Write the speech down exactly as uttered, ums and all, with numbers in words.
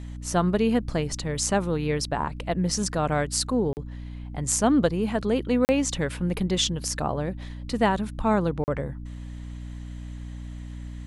Somebody had placed her several years back at Missus Goddard's school, and somebody had lately raised her from the condition of scholar to that of parlor boarder.